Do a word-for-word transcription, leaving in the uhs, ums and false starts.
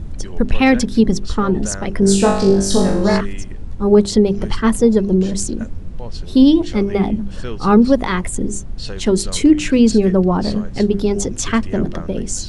prepared to keep his promise by constructing a sort of raft on which to make the passage of the Mersey. He and Ned, armed with axes, chose two trees near the water and began to attack them at the base.